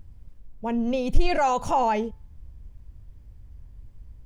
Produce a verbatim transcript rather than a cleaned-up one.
วันนี้ที่รอคอย